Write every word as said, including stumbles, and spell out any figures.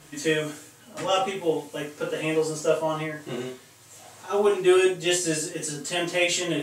YouTube. A lot of people like put the handles and stuff on here. Mm-hmm. I wouldn't do it just as it's a temptation.